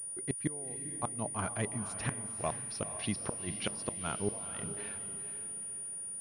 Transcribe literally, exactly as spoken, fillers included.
if you're, I'm not, I, I, it's ten, well, so she's probably just on that line.